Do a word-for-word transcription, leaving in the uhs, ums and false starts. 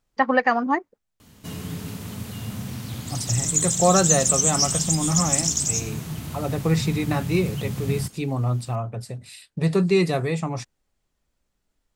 এটা হলে কেমন হয়? আচ্ছা হ্যাঁ, এটা করা যায়, তবে আমার কাছে মনে হয় এই আলাদা করে সিঁড়ি না দিয়ে এটা একটু রিস্কি মনে হচ্ছে আমার কাছে। ভেতর দিয়ে যাবে, সমস্যা